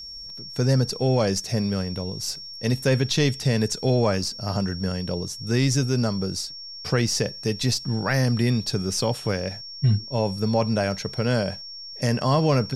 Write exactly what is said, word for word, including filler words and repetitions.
For them, it's always ten million dollars. And if they've achieved ten, it's always one hundred million dollars. These are the numbers preset. They're just rammed into the software mm. of the modern day entrepreneur. And I want to